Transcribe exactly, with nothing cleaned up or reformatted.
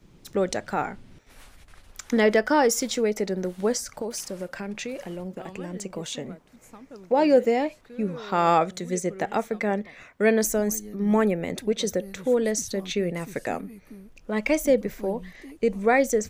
explore Dakar. Now, Dakar is situated on the west coast of the country along the Atlantic Ocean. While you're there, you have to visit the African Renaissance Monument, which is the tallest statue in Africa. Like I said before, it rises